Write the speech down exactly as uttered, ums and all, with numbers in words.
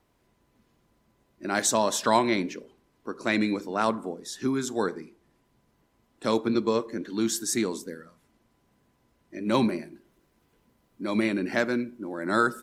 And I saw a strong angel proclaiming with a loud voice, "Who is worthy to open the book and to loose the seals thereof?" And no man, no man in heaven, nor in earth,